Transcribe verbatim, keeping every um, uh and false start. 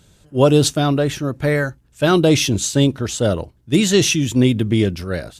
What is foundation repair? Foundations sink or settle. These issues need to be addressed.